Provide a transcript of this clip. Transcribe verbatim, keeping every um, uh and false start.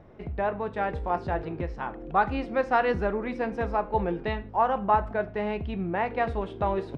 Turbo charge fast charging के साथ। बाकी इसमें सारे जरूरी सेंसर्स आपको मिलते हैं। और अब बात करते हैं कि मैं क्या सोचता हूँ इस